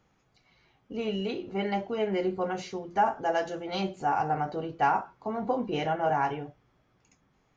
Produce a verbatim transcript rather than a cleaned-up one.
Lilly venne quindi riconosciuta, dalla giovinezza alla maturità, come un pompiere onorario.